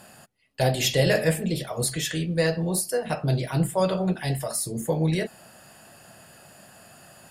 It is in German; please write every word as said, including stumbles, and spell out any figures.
Da die Stelle öffentlich ausgeschrieben werden musste, hat man die Anforderungen einfach so formuliert: